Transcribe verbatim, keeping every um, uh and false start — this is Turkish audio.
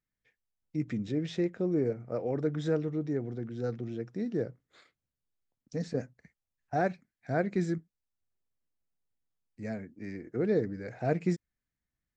İpince bir şey kalıyor. Ha, orada güzel durdu diye burada güzel duracak değil ya. Neyse, her herkesin, yani e, öyle bir de herkes